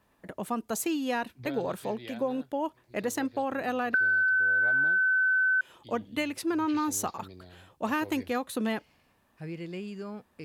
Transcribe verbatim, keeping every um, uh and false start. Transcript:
Och fantasier, det går folk igång på. Är det sen porr eller är det... Och det är liksom en annan sak. Och här tänker jag också med...